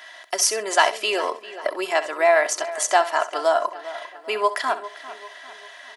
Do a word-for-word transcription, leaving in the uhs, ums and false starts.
As soon as I feel that we have the rarest of the stuff out below, we will come.